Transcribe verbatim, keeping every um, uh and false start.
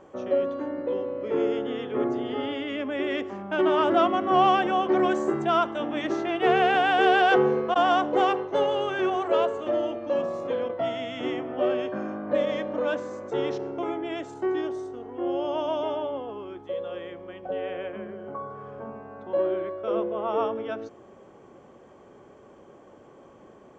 Дубы нелюдимы, надо мною грустят в вышине, а такую разлуку с любимой ты простишь вместе с родиной мне. Только вам я